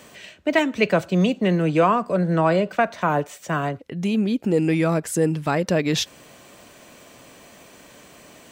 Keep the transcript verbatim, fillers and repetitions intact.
Mit einem Blick auf die Mieten in New York und neue Quartalszahlen. Die Mieten in New York sind weiter gestiegen.